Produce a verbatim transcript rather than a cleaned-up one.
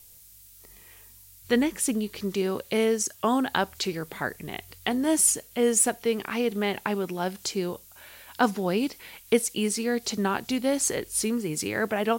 The next thing you can do is own up to your part in it. And this is something I admit I would love to avoid. It's easier to not do this. It seems easier, but I don't